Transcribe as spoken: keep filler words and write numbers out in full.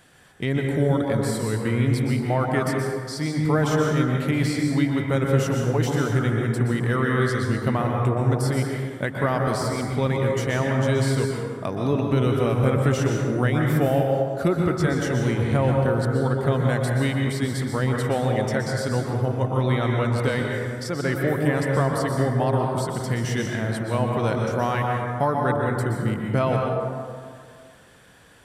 In corn and soybeans, wheat markets, seeing pressure in K-C wheat with beneficial moisture hitting winter wheat areas as we come out of dormancy. That crop has seen plenty of challenges, so a little bit of uh, beneficial rainfall could potentially help. There's more to come next week. We're seeing some rains falling in Texas and Oklahoma early on Wednesday. Seven-day forecast promising more moderate precipitation as well for that dry, hard red winter wheat belt.